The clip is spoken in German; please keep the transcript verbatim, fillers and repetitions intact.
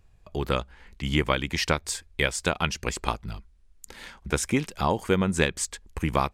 oder die jeweilige Stadt erster Ansprechpartner. Und das gilt auch, wenn man selbst privat